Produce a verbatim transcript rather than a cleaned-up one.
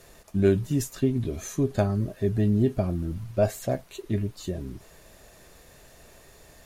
Le district de Phu Tan est baigné par le Bassac et le Tien.